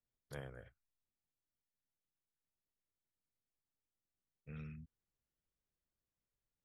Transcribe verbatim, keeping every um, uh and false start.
네네. 음.